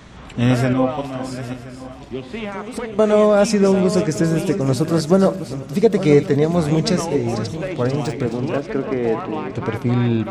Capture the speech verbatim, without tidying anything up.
En ese nuevo podcast. Bueno, ha sido un gusto que estés este, con nosotros. Bueno, fíjate que teníamos muchas, eh, por ahí muchas preguntas. Creo que tu, tu perfil